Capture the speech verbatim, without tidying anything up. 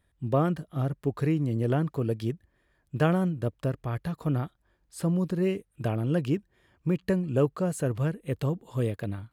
ᱵᱟᱸᱫᱷ ᱟᱨ ᱯᱩᱠᱷᱨᱤ ᱧᱮᱧᱮᱞᱟᱱ ᱠᱚ ᱞᱟᱹᱜᱤᱫ ᱫᱟᱬᱟᱱ ᱫᱚᱯᱛᱚᱨ ᱯᱟᱦᱴᱟ ᱠᱷᱚᱱᱟᱜ ᱥᱟᱹᱢᱩᱫ ᱨᱮ ᱫᱟᱬᱟᱱ ᱞᱟᱹᱜᱤᱫ ᱢᱤᱫᱴᱟᱝ ᱞᱟᱹᱣᱠᱟᱹ ᱥᱟᱨᱵᱷᱟᱨ ᱮᱛᱚᱦᱚᱵ ᱦᱳᱭ ᱟᱠᱟᱱᱟ ᱾